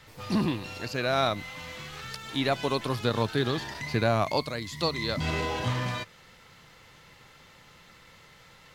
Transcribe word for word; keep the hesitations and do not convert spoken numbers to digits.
será, irá por otros derroteros, será otra historia.